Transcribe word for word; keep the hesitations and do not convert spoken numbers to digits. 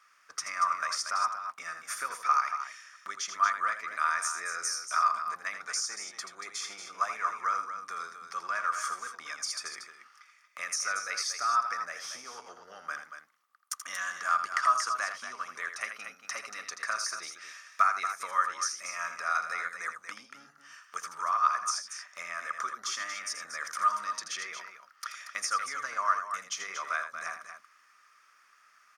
the town, and they stop in Philippi, which you might recognize is um, the name of the city to which he later wrote the, the letter Philippians to. And so they stop and they heal a woman, and uh, because of that healing, they're taken taken into custody by the authorities, and uh, they're they're beaten with rods, and they're put in chains, and they're thrown into jail. And so here they are in jail, that that